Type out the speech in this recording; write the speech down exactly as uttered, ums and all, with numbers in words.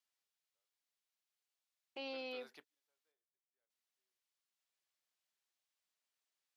Pero Eh entonces, ¿qué piensas de de alguien que